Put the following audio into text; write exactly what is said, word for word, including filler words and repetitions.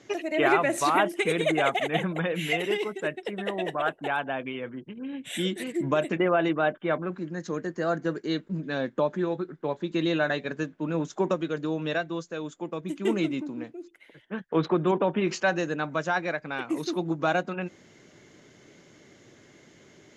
तो फिर ये मेरी क्या बेस्ट बात फ्रेंड कर दी आपने। है। मैं मेरे को सच्ची में वो बात याद आ गई अभी कि बर्थडे वाली बात की, हम लोग कितने छोटे थे और जब एक टॉफी टॉफी के लिए लड़ाई करते थे, तूने उसको टॉफी कर दी, वो मेरा दोस्त है उसको टॉफी क्यों नहीं दी तूने, उसको दो टॉफी एक्स्ट्रा दे देना, बचा के रखना, उसको गुब्बारा तूने